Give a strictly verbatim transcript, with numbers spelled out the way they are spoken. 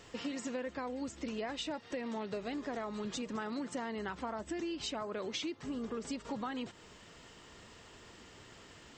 Hilswerk Austria, șapte moldoveni care au muncit mai mulți ani în afara țării și au reușit, inclusiv cu banii